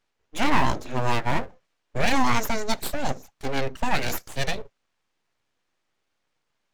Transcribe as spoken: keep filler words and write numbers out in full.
Gerald, however, realizes the truth and implores Kitty.